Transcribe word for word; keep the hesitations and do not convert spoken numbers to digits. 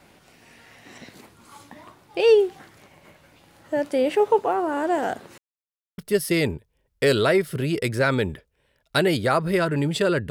Ei, deixa eu roubar a Lara. Amartya Sen, A life re examined అనే యాభై ఆరు నిమిషాల